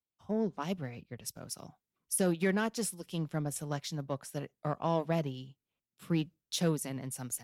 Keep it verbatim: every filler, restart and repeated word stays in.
whole library at your disposal. So you're not just looking from a selection of books that are already pre-chosen in some sense.